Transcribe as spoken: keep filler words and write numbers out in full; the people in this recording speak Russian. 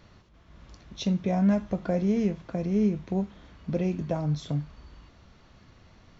чемпионат по корее в корее по брейкдансу